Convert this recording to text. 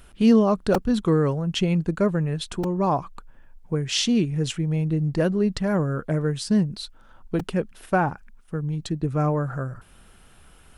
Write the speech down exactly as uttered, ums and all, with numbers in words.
He locked up his girl and chained the governess to a rock, where she has remained in deadly terror ever since, but kept fat for me to devour her.